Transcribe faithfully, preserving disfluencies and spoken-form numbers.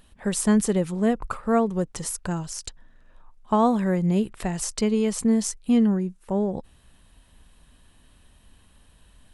Her sensitive lip curled with disgust, all her innate fastidiousness in revolt.